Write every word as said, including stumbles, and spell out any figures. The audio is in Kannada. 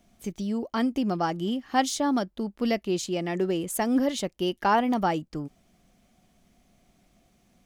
ಸ್ಥಿತಿಯು ಅಂತಿಮವಾಗಿ ಹರ್ಷ ಮತ್ತು ಪುಲಕೇಶಿಯ ನಡುವೆ ಸಂಘರ್ಷಕ್ಕೆ ಕಾರಣವಾಯಿತು.